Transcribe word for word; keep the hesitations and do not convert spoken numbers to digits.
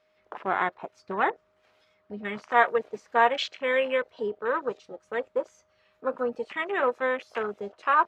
for our pet store. We're going to start with the Scottish Terrier paper, which looks like this. We're going to turn it over so the top